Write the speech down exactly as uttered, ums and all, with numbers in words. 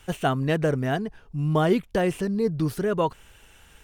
सामन्यादरम्यान mic टायसनने दुसऱ्या box